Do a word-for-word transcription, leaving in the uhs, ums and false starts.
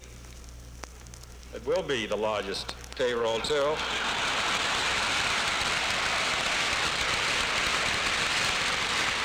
It will be the largest payroll, too.